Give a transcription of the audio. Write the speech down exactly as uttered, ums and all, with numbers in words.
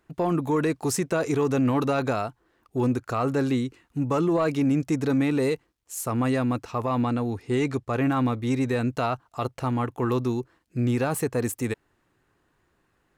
Compound ಗೋಡೆ ಕುಸಿತಾ ಇರೋದನ್ ನೋಡ್ದಾಗ, ಒಂದ್ ಕಾಲ್ದಲ್ಲಿ ಬಲ್ವಾಗಿ ನಿಂತಿದ್ರ ಮೇಲೆ ಸಮಯ ಮತ್ ಹವಾಮಾನವು ಹೇಗ್ ಪರಿಣಾಮ ಬೀರಿದೆ ಅಂತ ಅರ್ಥ ಮಾಡ್ಕೊಳ್ಳೋದು ನಿರಾಸೆ ತರಿಸ್ತಿದೆ.